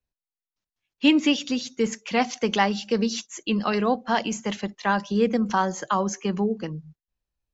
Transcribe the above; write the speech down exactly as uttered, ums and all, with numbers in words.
Hinsichtlich des Kräftegleichgewichts in Europa ist der Vertrag jedenfalls ausgewogen.